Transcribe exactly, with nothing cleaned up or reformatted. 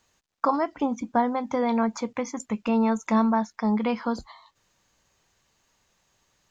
Come principalmente de noche peces pequeños, gambas, cangrejos.